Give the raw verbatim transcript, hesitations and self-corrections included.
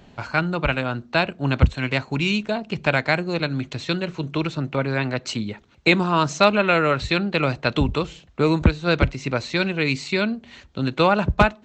trabajando para levantar una personalidad jurídica que estará a cargo de la administración del futuro santuario de Angachilla. Hemos avanzado en la elaboración de los estatutos, luego un proceso de participación y revisión donde todas las partes